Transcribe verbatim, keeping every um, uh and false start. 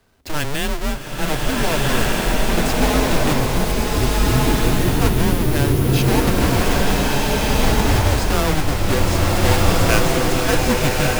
Time management and a whole lot more. It's fun and short. Style with the best. That's